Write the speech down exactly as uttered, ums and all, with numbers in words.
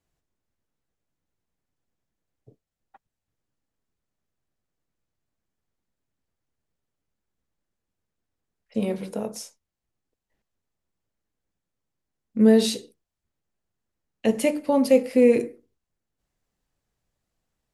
Sim, é verdade. Mas até que ponto é que